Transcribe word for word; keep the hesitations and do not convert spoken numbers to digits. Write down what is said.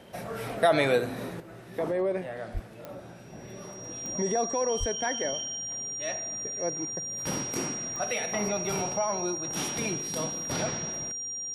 Got Mayweather. Got Mayweather? Yeah, I got Mayweather. Miguel Cotto said Pacquiao. Yeah? I think I think he's gonna give him a problem with, with the speed, so. Yep.